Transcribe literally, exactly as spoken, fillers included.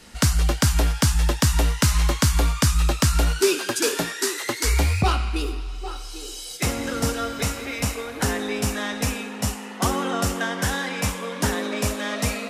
Nalinali, all of the night, nalinali.